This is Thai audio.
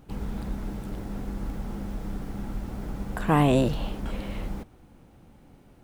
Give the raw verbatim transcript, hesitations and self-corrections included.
ใคร